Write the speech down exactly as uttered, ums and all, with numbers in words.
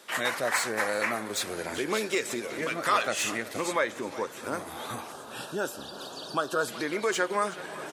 Mă iertați, n-am vrut să vă deranjez. Mă înghesui, mă calci. Nu cum mai ești un hoț, ha? Ia asta, mai tragi de limbă și acum